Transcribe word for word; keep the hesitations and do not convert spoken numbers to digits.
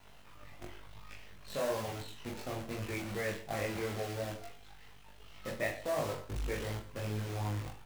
So, choose something to eat bread. I agree with that. The pet swallow is better than the one